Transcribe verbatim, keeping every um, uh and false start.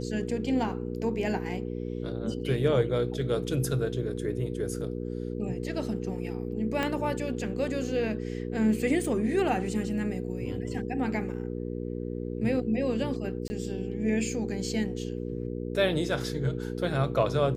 是就定了都别来。嗯，对，要有一个这个政策的这个决定决策。对，这个很重要，你不然的话就整个就是嗯随心所欲了，就像现在美国一样，他想干嘛干嘛，没有没有任何就是约束跟限制。但是你想这个突然想要搞笑